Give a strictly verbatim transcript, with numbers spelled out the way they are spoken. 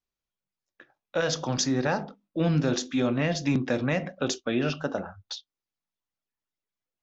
És considerat un dels pioners d'Internet als Països Catalans.